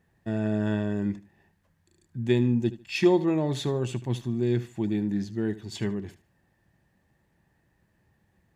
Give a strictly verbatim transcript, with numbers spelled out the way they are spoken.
And then the children also are supposed to live within this very conservative